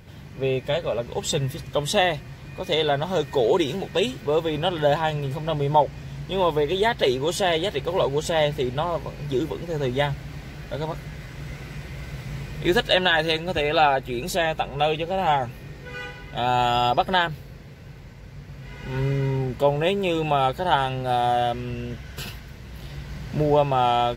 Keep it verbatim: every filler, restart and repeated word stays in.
về cái gọi là cái option trong xe. Có thể là nó hơi cổ điển một tí bởi vì nó là đời hai nghìn không trăm mười một, nhưng mà về cái giá trị của xe, giá trị cốt lõi của xe thì nó vẫn giữ vững theo thời gian. Đó các bác. Yêu thích em này thì em có thể là chuyển xe tận nơi cho khách hàng à, Bắc Nam. uhm, Còn nếu như mà khách hàng à, mua mà